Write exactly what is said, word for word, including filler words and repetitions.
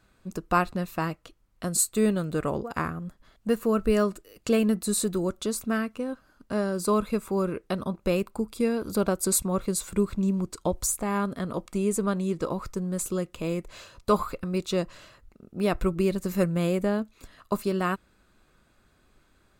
de partner vaak een steunende rol aan. Bijvoorbeeld kleine tussendoortjes maken, uh, zorgen voor een ontbijtkoekje, zodat ze 's morgens vroeg niet moet opstaan en op deze manier de ochtendmisselijkheid toch een beetje ja, proberen te vermijden. Of je laat